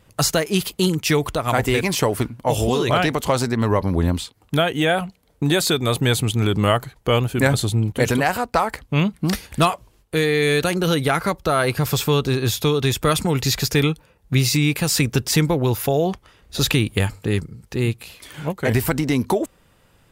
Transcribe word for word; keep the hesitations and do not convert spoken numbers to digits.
Altså, der er ikke én joke, der rammer. Nej, det er ikke en sjov film overhovedet. Ikke. Og det er på trods af det med Robin Williams. Nej, ja. Men jeg ser den også mere som sådan lidt mørk børnefilm. Ja, altså sådan, ja den er ret dark. Mm. Mm. Nå, øh, der er en, der hedder Jakob, der ikke har forstået det, stået det spørgsmål, de skal stille. Hvis I ikke har set The Timber Will Fall, så skal I... Ja, det, det er ikke... Okay. Er det fordi, det er en god...